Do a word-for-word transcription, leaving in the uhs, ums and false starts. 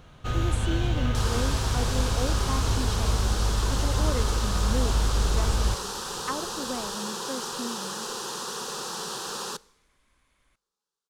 He was seated in the great, ugly, old-fashioned chair, which I ordered him to move to the dressing room, out of the way when we first came here.